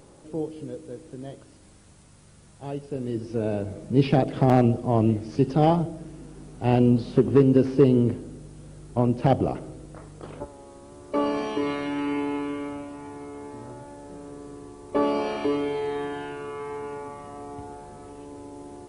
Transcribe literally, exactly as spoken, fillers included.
Fortunate that the next item is uh, Nishat Khan on sitar and Sukhvinder Singh on tabla.